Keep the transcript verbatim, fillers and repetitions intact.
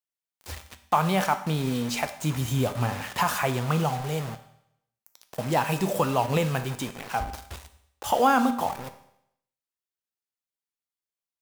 ตอนนี้ครับมี แชท จี พี ที ออกมาถ้าใครยังไม่ลองเล่นผมอยากให้ทุกคนลองเล่นมันจริงๆนะครับเพราะว่าเมื่อก่อน